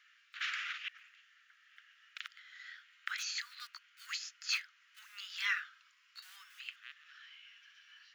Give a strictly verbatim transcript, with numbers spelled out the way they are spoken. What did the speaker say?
Поселок Усть-Унья, Коми.